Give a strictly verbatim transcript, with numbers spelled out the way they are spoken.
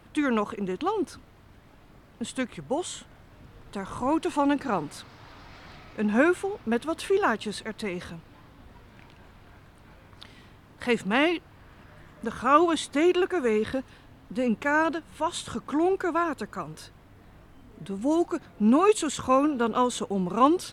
duur nog in dit land. Een stukje bos, ter grootte van een krant. Een heuvel met wat villaatjes ertegen. Geef mij de grauwe stedelijke wegen, de in kade vastgeklonken waterkant. De wolken nooit zo schoon dan als ze omrand